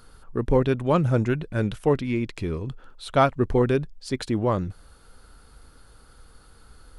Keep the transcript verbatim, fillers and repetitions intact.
reported one hundred forty-eight killed. Scott reported sixty-one.